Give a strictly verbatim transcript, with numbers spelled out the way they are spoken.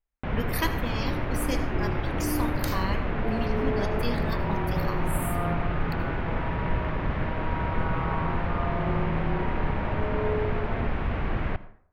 Le cratère possède un pic central au milieu d'un terrain en terrasse.